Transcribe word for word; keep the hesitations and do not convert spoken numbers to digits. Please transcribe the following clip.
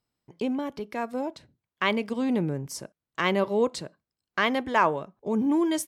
immer dicker wird? Eine grüne Münze, eine rote, eine blaue und nun ist